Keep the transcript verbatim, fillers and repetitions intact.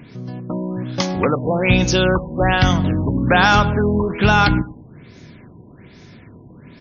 Well, the plane took down about two o'clock.